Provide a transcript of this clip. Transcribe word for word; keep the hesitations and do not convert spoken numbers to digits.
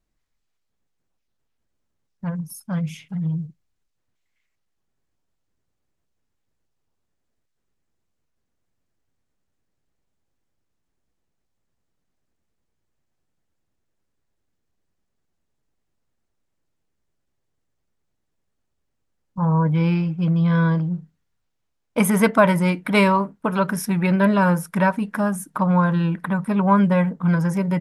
Ah, Sunshine. Oye, genial. Ese se parece, creo, por lo que estoy viendo en las gráficas, como el, creo que el Wonder, o no sé si el de